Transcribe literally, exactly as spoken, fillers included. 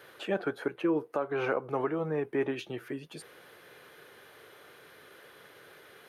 Чет утвердил также обновленные перечни физических